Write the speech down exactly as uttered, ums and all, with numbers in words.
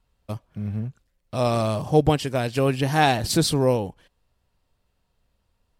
mm-hmm. uh, a whole bunch of guys, Georgia Haas, Cicero,